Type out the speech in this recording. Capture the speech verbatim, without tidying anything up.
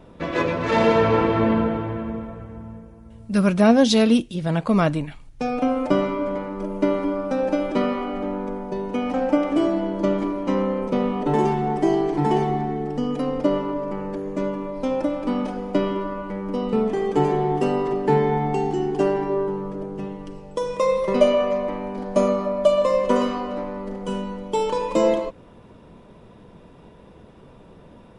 Dobar dan vas želi Ivana Komadina.